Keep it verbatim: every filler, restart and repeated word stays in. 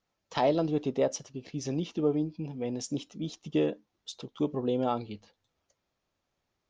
Thailand wird die derzeitige Krise nicht überwinden, wenn es nicht wichtige Strukturprobleme angeht.